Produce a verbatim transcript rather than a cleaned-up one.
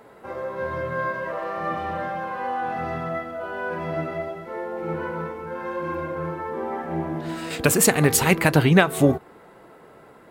Das ist ja eine Zeit, Katharina, wo